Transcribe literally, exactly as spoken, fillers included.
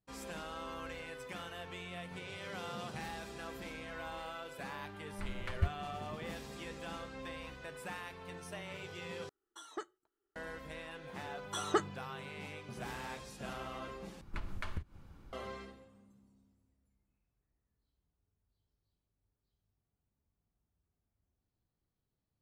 Stone is gonna be a hero. Have no fear, oh, Zach is hero. If you don't think that Zach can save you, serve him, have fun dying, Zach Stone.